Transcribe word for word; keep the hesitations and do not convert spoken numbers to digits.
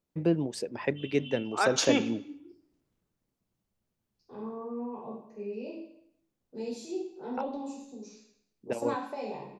باحب المس باحب جدًا مسلسل You. آه، أوكي، ماشي، أنا برضه ما شُفتوش، بس أنا دوّة عارفاه يعني.